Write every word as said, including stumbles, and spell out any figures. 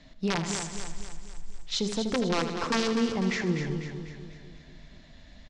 Yes, she said the word clearly and truly.